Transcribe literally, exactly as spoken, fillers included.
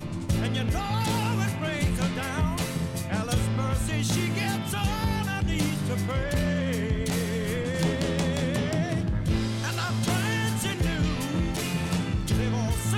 And you know it brings her down. Alice Mercy, she gets on her knees to pray. And I'm praying she knew they've all